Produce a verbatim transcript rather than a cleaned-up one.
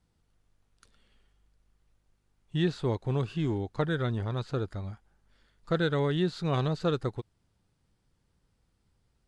イエスはこの比喩を彼らに話されたが、彼らはイエスが話されたこと